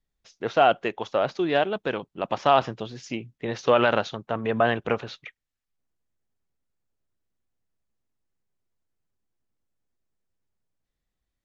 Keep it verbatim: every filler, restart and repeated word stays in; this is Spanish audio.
O sea, te costaba estudiarla, pero la pasabas, entonces sí, tienes toda la razón, también va en el profesor.